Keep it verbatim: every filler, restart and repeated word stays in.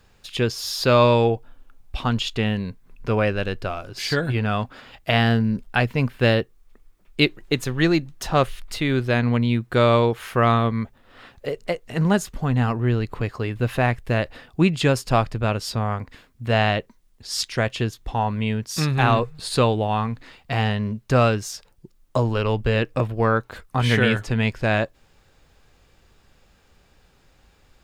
It's just so punched in the way that it does. Sure. You know? And I think that it it's really tough too then when you go from and let's point out really quickly the fact that we just talked about a song that stretches palm mutes mm-hmm. out so long and does a little bit of work underneath sure. to make that